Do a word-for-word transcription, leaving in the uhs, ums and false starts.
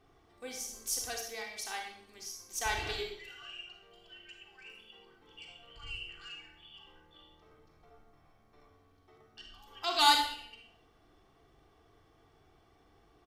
was supposed to be on your side and was decided to be. Oh god!